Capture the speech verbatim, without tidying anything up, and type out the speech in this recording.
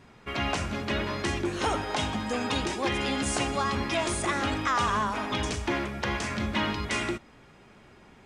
Don't dig what's in, so I guess I'm out.